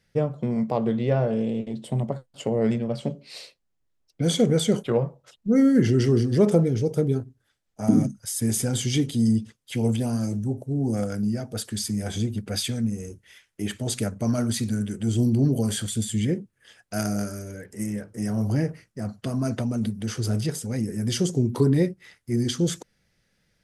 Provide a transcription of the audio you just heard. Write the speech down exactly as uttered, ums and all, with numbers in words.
Bien qu'on parle de l'I A et de son impact sur euh, l'innovation, Bien sûr, bien sûr. tu vois. Oui, oui, je, je- je vois très bien, je vois très bien. Euh, c'est, c'est un sujet qui, qui revient beaucoup euh, à l'I A parce que c'est un sujet qui passionne et, et je pense qu'il y a pas mal aussi de, de, de zones d'ombre sur ce sujet. Euh, et, et en vrai, il y a pas mal, pas mal de, de choses à dire. C'est vrai, il y a, il y a des choses qu'on connaît et des choses